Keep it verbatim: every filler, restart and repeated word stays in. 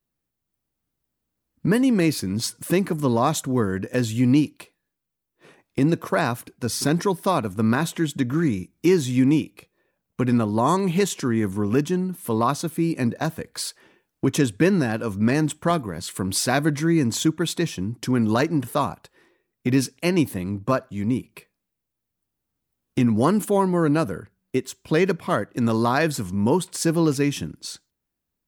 Many Masons think of the lost word as unique. In the craft, the central thought of the master's degree is unique, but in the long history of religion, philosophy, and ethics, which has been that of man's progress from savagery and superstition to enlightened thought, it is anything but unique. In one form or another, it's played a part in the lives of most civilizations.